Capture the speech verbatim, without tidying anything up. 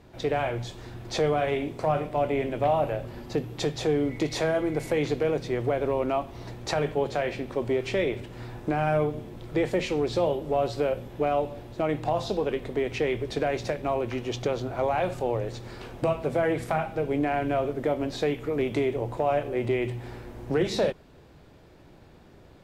it out to a private body in Nevada to, to, to determine the feasibility of whether or not teleportation could be achieved. Now, the official result was that, well, it's not impossible that it could be achieved, but today's technology just doesn't allow for it. But the very fact that we now know that the government secretly did, or quietly did, research